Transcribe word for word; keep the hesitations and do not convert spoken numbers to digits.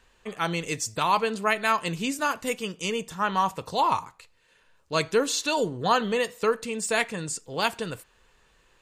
I mean, it's Dobbins right now, and he's not taking any time off the clock. Like, there's still one minute, thirteen seconds left in the